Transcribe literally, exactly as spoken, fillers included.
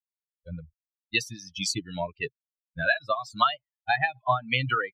And the, yes, this is a G C of your model kit. Now that is awesome. I, I have on Mandrake